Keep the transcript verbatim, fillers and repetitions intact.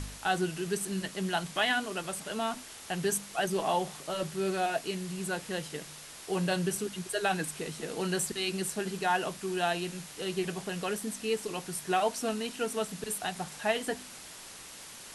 Also du bist in, im Land Bayern oder was auch immer, dann bist du also auch äh, Bürger in dieser Kirche. Und dann bist du in dieser Landeskirche. Und deswegen ist völlig egal, ob du da jeden, äh, jede Woche in den Gottesdienst gehst oder ob du es glaubst oder nicht oder sowas. Du bist einfach Teil dieser